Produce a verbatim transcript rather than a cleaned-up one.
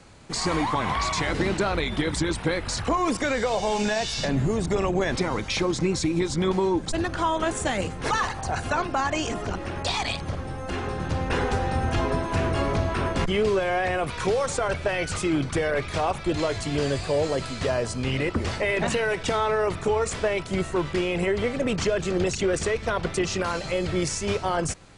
Semifinals. Champion Donnie gives his picks. Who's gonna go home next and who's gonna win? Derek shows Niecy his new moves. And Nicole are safe, but somebody is gonna get it. You, Lara, and of course our thanks to Derek Huff. Good luck to you, Nicole, like you guys need it. And Tara Conner, of course, thank you for being here. You're going to be judging the Miss U S A competition on N B C on